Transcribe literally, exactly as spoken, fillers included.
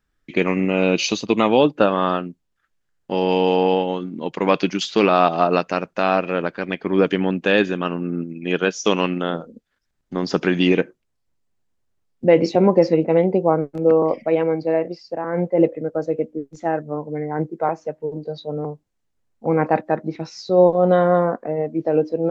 che non ci sono stato una volta, ma ho, ho provato giusto la, la tartare, la carne cruda piemontese, ma non- il resto non, non saprei dire. Beh, diciamo che solitamente quando vai a mangiare al ristorante, le prime cose che ti servono, come negli antipasti, appunto, sono una tartare di fassona, eh, vitello